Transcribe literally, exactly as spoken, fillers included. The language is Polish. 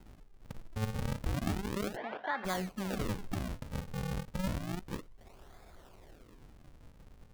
Przeszkadzaj mi.